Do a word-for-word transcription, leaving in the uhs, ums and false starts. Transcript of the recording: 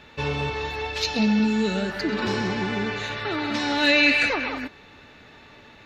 trong mưa thu ai không